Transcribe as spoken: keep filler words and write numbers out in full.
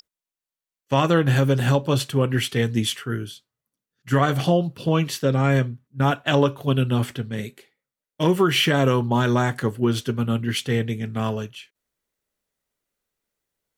Father in heaven, help us to understand these truths. Drive home points that I am not eloquent enough to make. Overshadow my lack of wisdom and understanding and knowledge.